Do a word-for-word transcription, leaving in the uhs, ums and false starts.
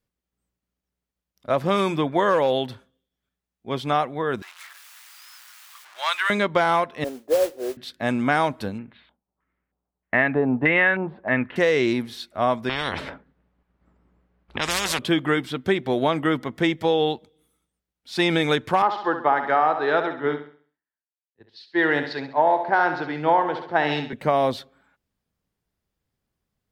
of whom the world was not worthy. Wandering about in deserts and mountains, and in dens and caves of the earth. Now, those are two groups of people. One group of people seemingly prospered by God. The other group experiencing all kinds of enormous pain because